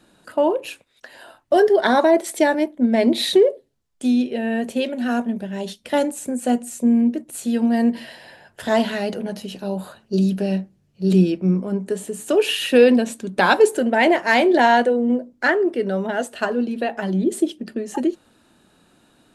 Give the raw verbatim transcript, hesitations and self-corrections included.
Coach. Und du arbeitest ja mit Menschen, die äh, Themen haben im Bereich Grenzen setzen, Beziehungen, Freiheit und natürlich auch Liebe leben. Und das ist so schön, dass du da bist und meine Einladung angenommen hast. Hallo, liebe Alice, ich begrüße dich.